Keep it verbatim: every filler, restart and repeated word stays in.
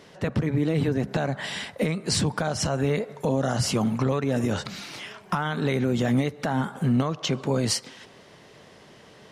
Este privilegio de estar en su casa de oración. Gloria a Dios. Aleluya. En esta noche, pues,